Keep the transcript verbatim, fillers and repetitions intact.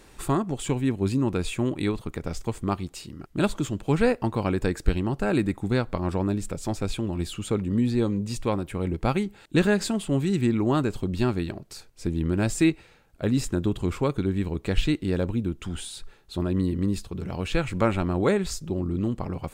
Enfin, pour survivre aux inondations et autres catastrophes maritimes. Mais lorsque son projet, encore à l'état expérimental, est découvert par un journaliste à sensation dans les sous-sols du Muséum d'Histoire Naturelle de Paris, les réactions sont vives et loin d'être bienveillantes. Sa vie menacée, Alice n'a d'autre choix que de vivre cachée et à l'abri de tous. Son ami et ministre de la Recherche, Benjamin Wells, dont le nom parlera